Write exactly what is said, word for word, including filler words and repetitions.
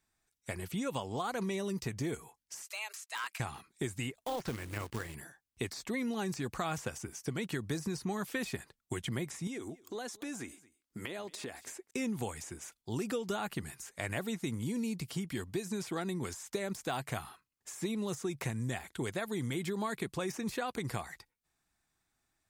And if you have a lot of mailing to do, Stamps dot com is the ultimate no-brainer. It streamlines your processes to make your business more efficient, which makes you less busy. Mail checks, invoices, legal documents, and everything you need to keep your business running with Stamps dot com. Seamlessly connect with every major marketplace and shopping cart.